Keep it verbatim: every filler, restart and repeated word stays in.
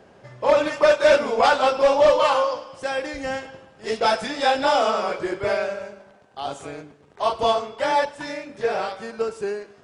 ó ní Pétérù wá lọ gbowó wá ó sẹ́rí yẹn ìgbà tí yẹn náà débẹ̀ àsìn upon getting there kí ló ṣe.